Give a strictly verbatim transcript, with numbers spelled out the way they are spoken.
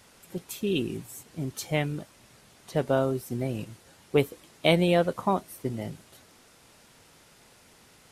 the T's in Tim Tebow's name with any other consonant?